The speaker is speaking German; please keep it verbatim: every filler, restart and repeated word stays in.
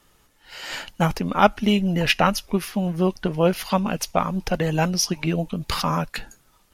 Nach dem Ablegen der Staatsprüfung wirkte Wolfram als Beamter der Landesregierung in Prag.